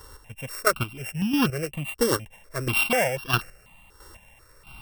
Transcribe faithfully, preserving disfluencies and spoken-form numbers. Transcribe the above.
The suckers is more than it can stand, and the shells are